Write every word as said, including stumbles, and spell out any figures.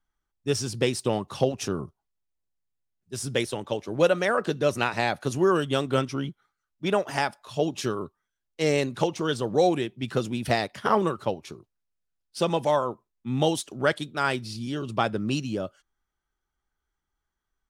This is based on culture. This is based on culture. What America does not have, because we're a young country, we don't have culture, and culture is eroded because we've had counterculture. Some of our most recognized years by the media